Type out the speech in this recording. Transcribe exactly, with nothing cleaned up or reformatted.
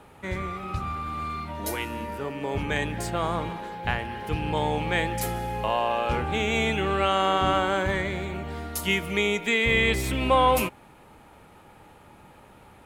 When the momentum and the moment are in rhyme, give me this moment.